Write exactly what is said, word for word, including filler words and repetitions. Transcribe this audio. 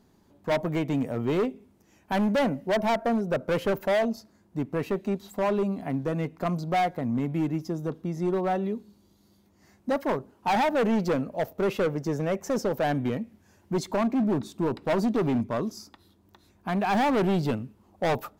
propagating away, and then what happens? The pressure falls, the pressure keeps falling, and then it comes back and maybe reaches the P zero value. Therefore, I have a region of pressure which is in excess of ambient, which contributes to a positive impulse, and I have a region of